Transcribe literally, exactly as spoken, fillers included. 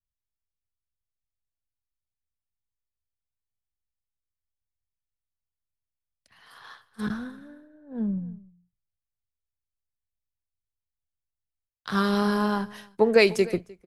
아. 아, 뭔가 이제 그